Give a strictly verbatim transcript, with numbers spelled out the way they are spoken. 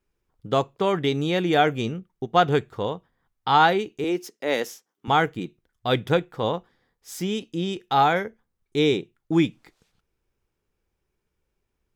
doctor Daniel Yergin, উপাধ্যক্ষ, IHS market, অধ্যক্ষ, CERA week